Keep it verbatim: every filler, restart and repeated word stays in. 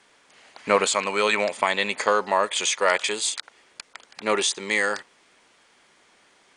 Notice on the wheel you won't find any curb marks or scratches. Notice the mirror.